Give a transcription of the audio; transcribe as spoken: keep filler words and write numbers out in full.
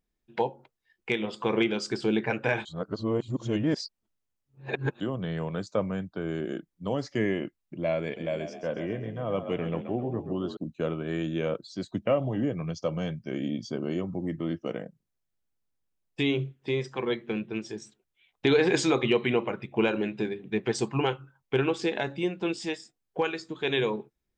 pop que los corridos que suele cantar. ¿Acaso se oye? Y honestamente, no es que la, de, la descargué ni nada, pero en lo poco que pude escuchar de ella, se escuchaba muy bien, honestamente, y se veía un poquito diferente. Sí, sí, es correcto. Entonces, digo, eso es lo que yo opino particularmente de, de Peso Pluma. Pero no sé, a ti entonces, ¿cuál es tu género